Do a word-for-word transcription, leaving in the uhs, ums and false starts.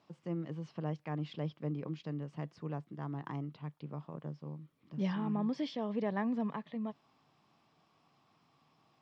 Trotzdem ist es vielleicht gar nicht schlecht, wenn die Umstände es halt zulassen, da mal einen Tag die Woche oder so. Das, Ja, man ähm, muss sich ja auch wieder langsam akklimatisieren.